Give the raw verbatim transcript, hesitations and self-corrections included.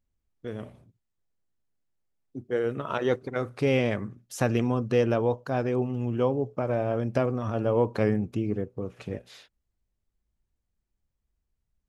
Pero, pero no, yo creo que salimos de la boca de un lobo para aventarnos a la boca de un tigre, porque